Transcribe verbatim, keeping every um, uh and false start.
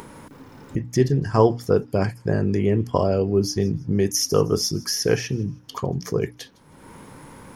It didn't help that back then the empire was in midst of a succession conflict.